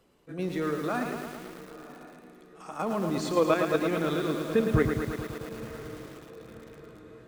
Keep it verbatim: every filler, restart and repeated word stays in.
It means you're alive. I want to be so alive that even a little pinprick